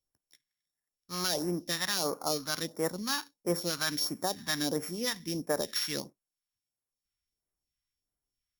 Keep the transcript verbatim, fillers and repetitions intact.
La integral al darrer terme és la densitat d'energia d'interacció.